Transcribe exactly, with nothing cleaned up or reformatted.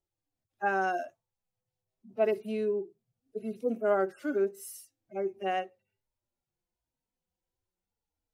Uh, but if you if you think there are truths, right, that